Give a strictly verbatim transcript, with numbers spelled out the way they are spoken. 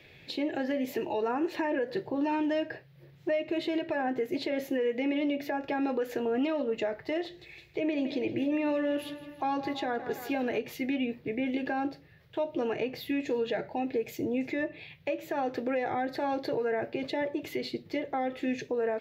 için özel isim olan ferratı kullandık. Ve köşeli parantez içerisinde de demirin yükseltgenme basamağı ne olacaktır? Demirinkini bilmiyoruz. altı çarpı siyano eksi bir yüklü bir ligand. Toplamı eksi üç olacak kompleksin yükü. Eksi altı buraya artı altı olarak geçer. X eşittir artı üç olarak